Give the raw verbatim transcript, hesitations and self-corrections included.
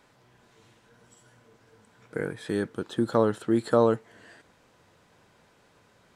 Barely see it, but two color, three color.